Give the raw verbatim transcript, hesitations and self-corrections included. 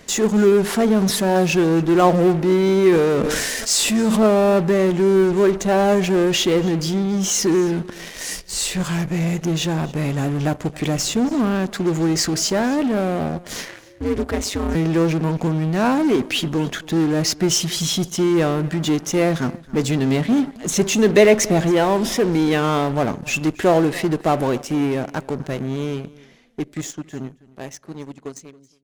sur le faïençage de l'enrobé, euh, sur euh, ben, le voltage chez N dix, euh, sur euh, ben, déjà ben, la, la population, hein, tout le volet social, euh, les locations et le logement communal, et puis bon, toute la spécificité euh, budgétaire ben, d'une mairie. C'est une belle expérience, mais euh, voilà, je déplore le fait de ne pas avoir été accompagné et plus soutenu, parce qu'au niveau du conseil municipal.